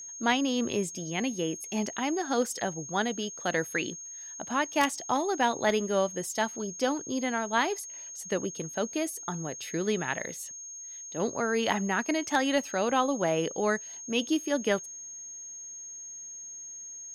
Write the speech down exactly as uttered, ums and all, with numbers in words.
My name is Deanna Yates, and I'm the host of Wanna Be Clutter-Free, a podcast all about letting go of the stuff we don't need in our lives so that we can focus on what truly matters. Don't worry, I'm not going to tell you to throw it all away or make you feel guilty.